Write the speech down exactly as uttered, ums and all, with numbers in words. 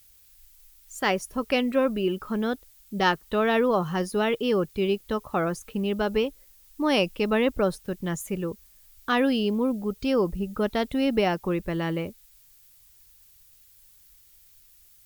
স্বাস্থ্য কেন্দ্ৰৰ বিলখনত ডাক্তৰ আৰু অহা যোৱাৰ এই অতিৰিক্ত খৰচখিনিৰ বাবে মই একেবাৰে প্ৰস্তুত নাছিলো আৰু ই মোৰ গোটেই অভিজ্ঞতাটোৱেই বেয়া কৰি পেলালে।